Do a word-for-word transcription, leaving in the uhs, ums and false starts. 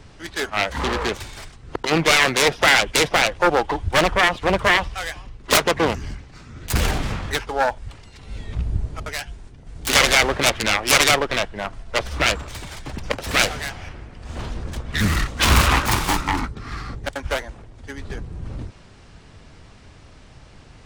three two. Alright, three two. Boom down, they fire, they fire. Corvo, go, run across, run across. Okay. Right that boom. Against the wall. Okay. You got a guy looking at you now. You got a guy looking at you now. That's a snipe. That's a snipe. Okay. ten seconds. two v two.